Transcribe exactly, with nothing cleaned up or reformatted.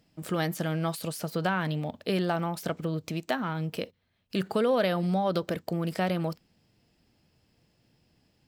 influenzano il nostro stato d'animo e la nostra produttività anche. Il colore è un modo per comunicare emozioni